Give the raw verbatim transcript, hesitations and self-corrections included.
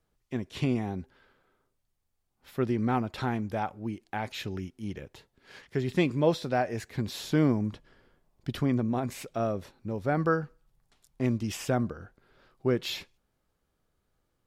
in a can for the amount of time that we actually eat it. Because you think most of that is consumed between the months of November and December, which